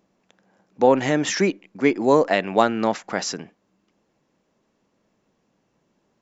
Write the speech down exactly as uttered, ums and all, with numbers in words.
Bonham Street Great World and One North Crescent